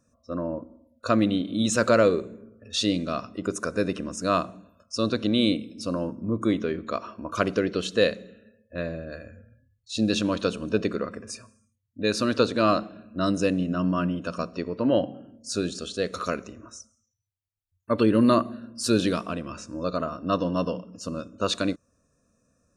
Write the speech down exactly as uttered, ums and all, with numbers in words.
その神に言い逆らうシーンがいくつか出てきますが、その時にその報いというか、まあ、刈り取りとして、えー、死んでしまう人たちも出てくるわけですよ。で、その人たちが何千人何万人いたかっていうことも数字として書かれています。あといろんな数字があります。もうだからなどなど、その確かに